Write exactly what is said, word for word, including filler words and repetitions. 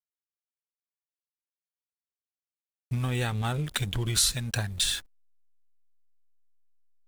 No hi ha mal que duri cent anys.